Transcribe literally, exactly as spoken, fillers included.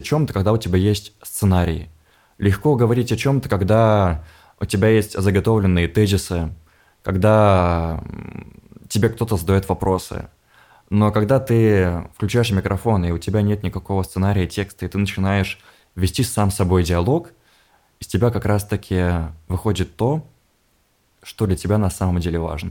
о чем-то, когда у тебя есть сценарий. Легко говорить о чем-то, когда у тебя есть заготовленные тезисы, когда тебе кто-то задает вопросы. Но когда ты включаешь микрофон, и у тебя нет никакого сценария, текста, и ты начинаешь вести сам с собой диалог, из тебя как раз-таки выходит то, что для тебя на самом деле важно.